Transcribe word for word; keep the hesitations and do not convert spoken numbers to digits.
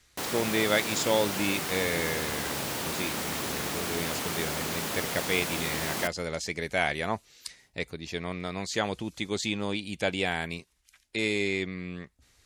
nascondeva i soldi eh, così, dove nascondeva, nell'intercapedine a casa della segretaria, no? Ecco, dice, non, non siamo tutti così noi italiani. E,